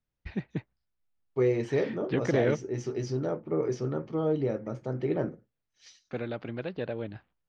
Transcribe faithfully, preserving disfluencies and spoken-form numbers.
Puede ser, ¿no? Yo O sea, creo, es, es, es una, pro- es una probabilidad bastante grande. pero la primera ya era buena.